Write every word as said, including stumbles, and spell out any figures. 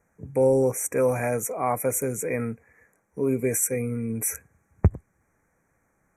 Bull still has offices in Louveciennes.